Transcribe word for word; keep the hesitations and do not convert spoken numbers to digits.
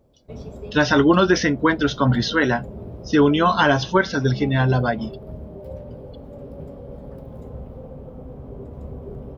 Tras algunos desencuentros con Brizuela, se unió a las fuerzas del general Lavalle.